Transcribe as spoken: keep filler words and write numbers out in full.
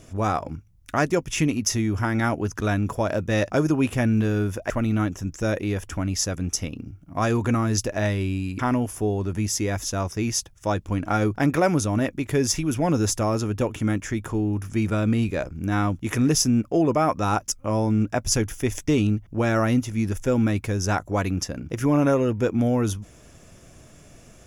Wow. I had the opportunity to hang out with Glenn quite a bit over the weekend of twenty-ninth and thirtieth, twenty seventeen. I organised a panel for the V C F Southeast five point oh, and Glenn was on it because he was one of the stars of a documentary called Viva Amiga. Now, you can listen all about that on episode fifteen, where I interview the filmmaker Zach Waddington. If you want to know a little bit more as